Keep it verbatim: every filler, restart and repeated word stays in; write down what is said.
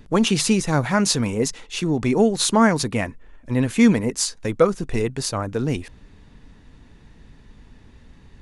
When she sees how handsome he is, she will be all smiles again, and in a few minutes they both appeared beside the leaf.